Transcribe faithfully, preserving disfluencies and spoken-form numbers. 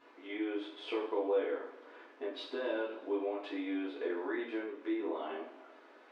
use circle layer. Instead, we want to use a region B line